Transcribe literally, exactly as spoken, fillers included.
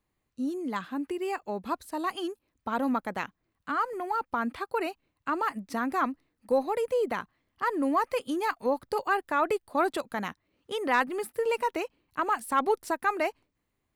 ᱤᱧ ᱞᱟᱦᱟᱱᱛᱤ ᱨᱮᱭᱟᱜ ᱚᱵᱷᱟᱵ ᱥᱟᱞᱟᱜ ᱤᱧ ᱯᱟᱨᱚᱢ ᱟᱠᱟᱫᱟ ᱾ ᱟᱢ ᱱᱚᱶᱟ ᱯᱟᱱᱛᱷᱟ ᱠᱚᱨᱮ ᱟᱢᱟᱜ ᱡᱟᱸᱜᱟᱢ ᱜᱚᱦᱚᱲ ᱤᱫᱤᱭᱮᱫᱟ ᱟᱨ ᱱᱚᱶᱟᱛᱮ ᱤᱧᱟᱹᱜ ᱚᱠᱛᱚ ᱟᱨ ᱠᱟᱹᱣᱰᱤ ᱠᱷᱚᱨᱚᱪᱚᱜ ᱠᱟᱱᱟ ᱾ ᱤᱧ ᱨᱟᱡᱽᱢᱤᱥᱛᱨᱤ ᱞᱮᱠᱟᱛᱮ ᱟᱢᱟᱜ ᱥᱟᱹᱵᱩᱫ ᱥᱟᱠᱟᱢ ᱨᱮ